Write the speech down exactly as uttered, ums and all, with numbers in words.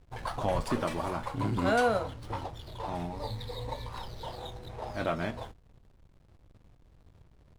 거 쓰다 뭐 하나. 응. 어. 에라네.